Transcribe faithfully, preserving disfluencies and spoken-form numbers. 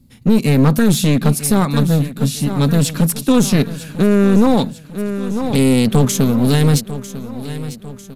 に、えー、又吉克樹さん、又吉、又吉克樹投手の、えー、トークショーがございました。